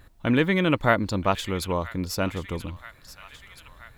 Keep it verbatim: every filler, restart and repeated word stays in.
I'm living in an apartment on Bachelor's Walk in the centre of Dublin.